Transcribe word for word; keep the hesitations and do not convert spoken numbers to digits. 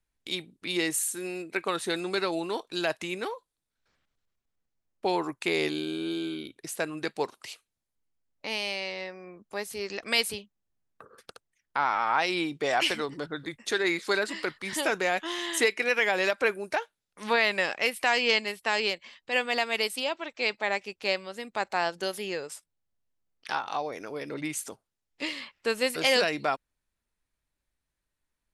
y, y es mm, reconocido el número uno latino porque él está en un deporte. Em, pues sí, la- Messi. Ay, vea, pero mejor dicho, le di fuera super pistas, vea, sé que le regalé la pregunta. Bueno, está bien, está bien, pero me la merecía porque para que quedemos empatadas dos y dos. Ah, bueno, bueno, listo. Entonces, Entonces el ahí vamos.